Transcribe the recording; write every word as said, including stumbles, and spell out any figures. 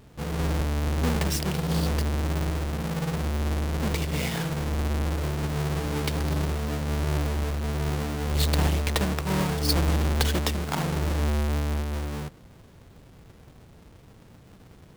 und das Licht und die Wärme steigt empor zu meinem dritten Auge.